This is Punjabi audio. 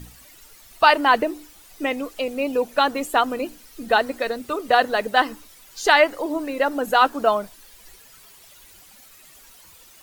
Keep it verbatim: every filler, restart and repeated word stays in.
ਪਰ ਮੈਡਮ, ਮੈਨੂੰ ਇੰਨੇ ਲੋਕਾਂ ਦੇ ਸਾਹਮਣੇ ਗੱਲ ਕਰਨ ਤੋਂ ਡਰ ਲੱਗਦਾ ਹੈ। ਸ਼ਾਇਦ ਉਹ ਮੇਰਾ ਮਜ਼ਾਕ ਉਡਾਉਣ।